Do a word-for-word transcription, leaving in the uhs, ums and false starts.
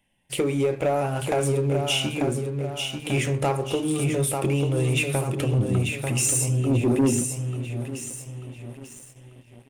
que eu ia pra casa do meu tio, que juntava todos os meus primos, a gente ficava tomando piscina, piscina.